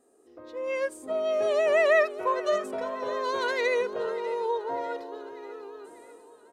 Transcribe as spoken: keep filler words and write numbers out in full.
She is sick for the sky blue water.